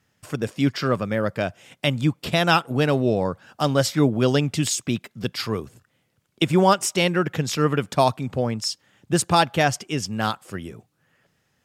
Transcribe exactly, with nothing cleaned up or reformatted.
for the future of America, and you cannot win a war unless you're willing to speak the truth. If you want standard conservative talking points, this podcast is not for you.